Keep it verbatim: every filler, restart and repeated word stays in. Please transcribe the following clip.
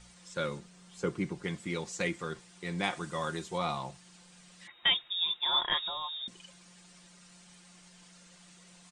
So, so people can feel safer in that regard as well.